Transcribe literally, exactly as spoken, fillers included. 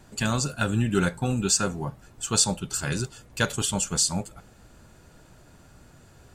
quinze avenue de la Combe de Savoie, soixante-treize, quatre cent soixante